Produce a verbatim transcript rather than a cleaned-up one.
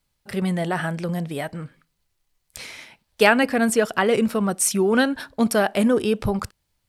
krimineller Handlungen werden. Gerne können Sie auch alle Informationen unter noe punkt